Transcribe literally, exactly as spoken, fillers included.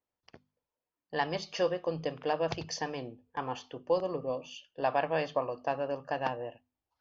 La més jove contemplava fixament, amb estupor dolorós, la barba esvalotada del cadàver.